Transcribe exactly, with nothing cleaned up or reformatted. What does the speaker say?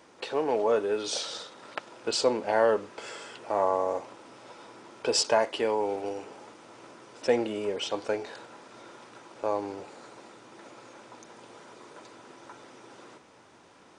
I don't know what it is. There's some Arab uh, pistachio thingy or something. Um,